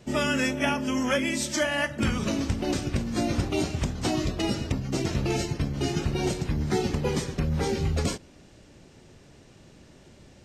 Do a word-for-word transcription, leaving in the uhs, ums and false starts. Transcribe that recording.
Burning out the racetrack blue.